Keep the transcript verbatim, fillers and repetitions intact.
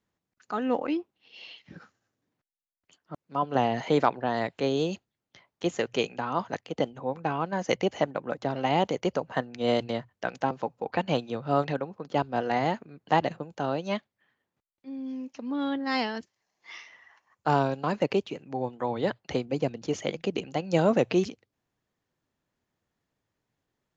Có lỗi. Mong là hy vọng là cái cái sự kiện đó, là cái tình huống đó nó sẽ tiếp thêm động lực cho Lá để tiếp tục hành nghề nè, tận tâm phục vụ khách hàng nhiều hơn theo đúng phương châm mà Lá Lá đã hướng tới nhé. Ừm, cảm ơn Lai. Ờ, nói về cái chuyện buồn rồi á, thì bây giờ mình chia sẻ những cái điểm đáng nhớ về cái